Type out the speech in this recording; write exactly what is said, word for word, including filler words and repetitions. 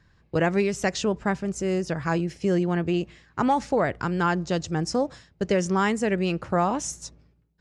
Whatever your sexual preferences or how you feel you want to be, I'm all for it. I'm not judgmental, but there's lines that are being crossed